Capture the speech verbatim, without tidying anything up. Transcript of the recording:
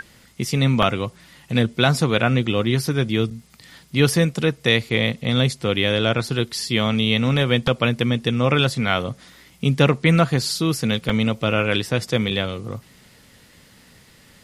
Y sin embargo, en el plan soberano y glorioso de Dios, Dios se entreteje en la historia de la resurrección y en un evento aparentemente no relacionado, interrumpiendo a Jesús en el camino para realizar este milagro.